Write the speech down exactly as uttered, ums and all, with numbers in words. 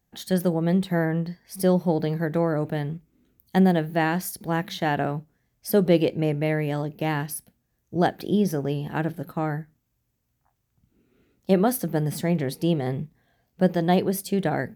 Just as the woman turned, still holding her door open, and then a vast black shadow, so big it made Mariella gasp, leapt easily out of the car. It must have been the stranger's demon, but the night was too dark,